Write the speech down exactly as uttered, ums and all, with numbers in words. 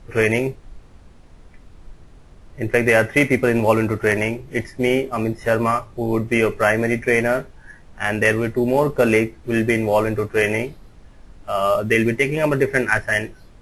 training. In fact, there are three people involved into training. It's me, Amit Sharma, who would be your primary trainer, and there will be two more colleagues who will be involved into training. Uh, they'll be taking up a different assign